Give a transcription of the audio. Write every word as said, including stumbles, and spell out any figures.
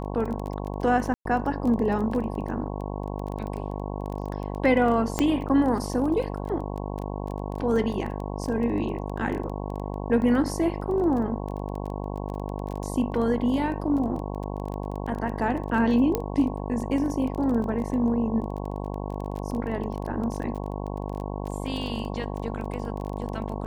por todas esas capas como que la van purificando. Okay. Pero sí, es como, según yo es como podría sobrevivir algo. Lo que no sé es como si podría como atacar a alguien. Eso sí es como me parece muy surrealista, no sé. Sí, yo, yo creo que eso yo tampoco